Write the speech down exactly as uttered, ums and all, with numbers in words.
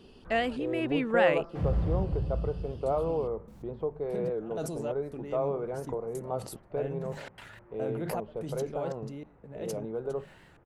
Uh, he may be right. Also sagt Toledo, Al Glück habe ich die Leute, die in der älteren